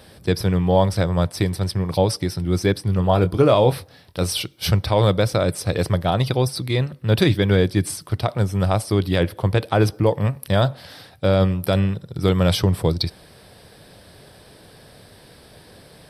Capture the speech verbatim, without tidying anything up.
selbst wenn du morgens einfach mal zehn, zwanzig Minuten rausgehst und du hast selbst eine normale Brille auf, das ist schon tausendmal besser, als halt erstmal gar nicht rauszugehen. Und natürlich, wenn du halt jetzt Kontaktlinsen hast, so die halt komplett alles blocken, ja, ähm, dann sollte man das schon vorsichtig